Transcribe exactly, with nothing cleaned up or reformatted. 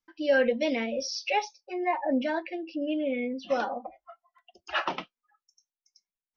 Pio Divina is stressed in the Anglican communion as well.